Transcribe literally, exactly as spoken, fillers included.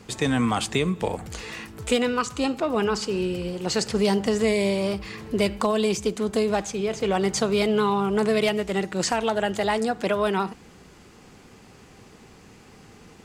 ¿Tienen más tiempo? Tienen más tiempo, bueno, si los estudiantes de, de cole, instituto y bachiller, si lo han hecho bien, no, no deberían de tener que usarla durante el año, pero bueno...